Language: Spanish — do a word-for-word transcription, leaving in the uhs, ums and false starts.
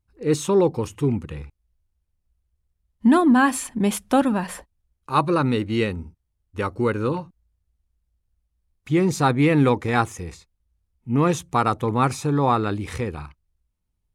Es solo costumbre. No más, me estorbas. Háblame bien, ¿de acuerdo? Piensa bien lo que haces. No es para tomárselo a la ligera.